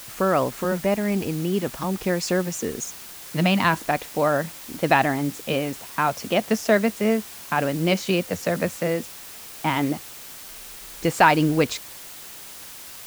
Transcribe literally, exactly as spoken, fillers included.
referral for a veteran in need of home care services. The main aspect for the veterans is how to get the services, how to initiate the services, and deciding which